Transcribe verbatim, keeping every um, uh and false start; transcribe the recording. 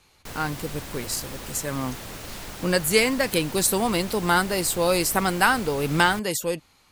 Anche per questo, perché siamo un'azienda che in questo momento manda i suoi, sta mandando e manda i suoi